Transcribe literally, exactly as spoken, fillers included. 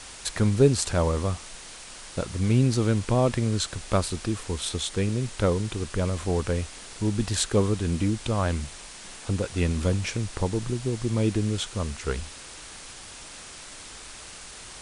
He is convinced, however, that the means of imparting this capacity for sustaining tone to the pianoforte will be discovered in due time, and that the invention probably will be made in this country.